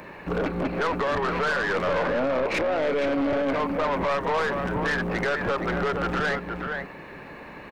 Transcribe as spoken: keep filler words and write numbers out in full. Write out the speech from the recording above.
Kilgore was there, you know. Yeah, that's right. And uh, told some of our boys to see that you got something good to drink. To drink.